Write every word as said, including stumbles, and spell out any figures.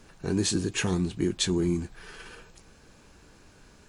and this is the trans between